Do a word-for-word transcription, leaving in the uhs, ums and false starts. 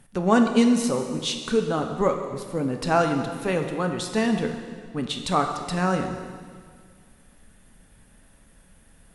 The one insult which she could not brook was for an Italian to fail to understand her when she talked Italian.